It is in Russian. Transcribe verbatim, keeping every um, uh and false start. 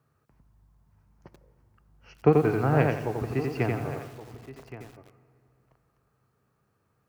Что ты знаешь об ассистентах?